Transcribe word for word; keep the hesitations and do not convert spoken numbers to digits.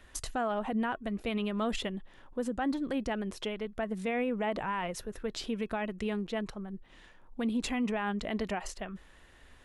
This fellow had not been feigning emotion, was abundantly demonstrated by the very red eyes with which he regarded the young gentleman when he turned round and addressed him.